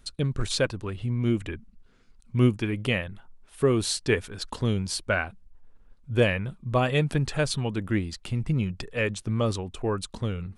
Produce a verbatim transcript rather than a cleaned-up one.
Imperceptibly he moved it, moved it again, froze stiff as Clune spat. Then, by infinitesimal degrees, continued to edge the muzzle towards Clune.